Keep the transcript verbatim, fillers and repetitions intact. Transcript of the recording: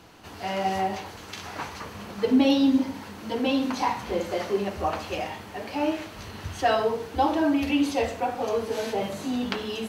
uh, the main the main chapters that we have got here. Okay, so not only research proposals and C Vs